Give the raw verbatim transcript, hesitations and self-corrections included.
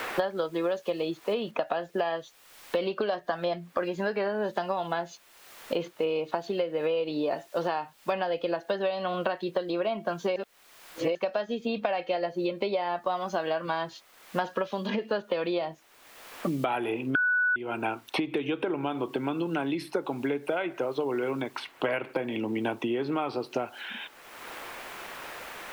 los libros que leíste y capaz las películas también, porque siento que esas están como más este fáciles de ver y, o sea, bueno, de que las puedes ver en un ratito libre, entonces capaz sí, sí, para que a la siguiente ya podamos hablar más, más profundo de estas teorías. Vale, Ivana, sí, te, yo te lo mando, te mando una lista completa y te vas a volver una experta en Illuminati. Es más, hasta